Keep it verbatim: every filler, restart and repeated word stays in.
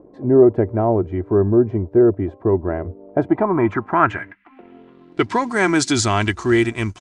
Neurotechnology for Emerging Therapies program has become a major project. The program is designed to create an implant